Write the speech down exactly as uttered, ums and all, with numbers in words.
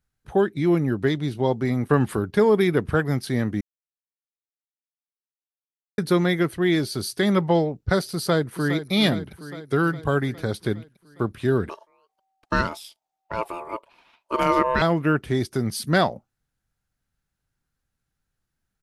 support you and your baby's well-being from fertility to pregnancy and beyond. Omega three is sustainable, pesticide-free, and third-party tested for purity. Yes. It has a milder taste and smell.